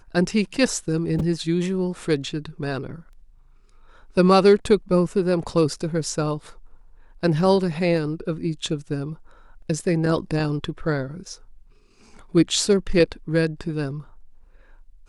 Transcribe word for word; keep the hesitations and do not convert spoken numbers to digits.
and he kissed them in his usual frigid manner. The mother took both of them close to herself and held a hand of each of them as they knelt down to prayers, which Sir Pitt read to them.